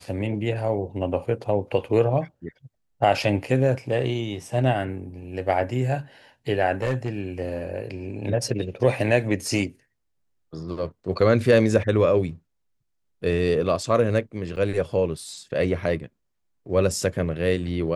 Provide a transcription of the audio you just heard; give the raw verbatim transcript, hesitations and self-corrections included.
مهتمين بيها ونظافتها وتطويرها. عشان كده تلاقي سنة عن اللي بعديها الأعداد ال- الناس اللي بتروح هناك بتزيد. بالظبط، وكمان فيها ميزه حلوه قوي. إيه، الاسعار هناك مش غاليه خالص في اي حاجه، ولا السكن غالي